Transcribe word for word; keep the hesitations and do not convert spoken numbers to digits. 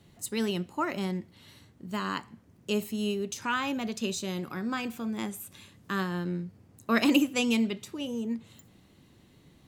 It's really important that if you try meditation or mindfulness um, or anything in between,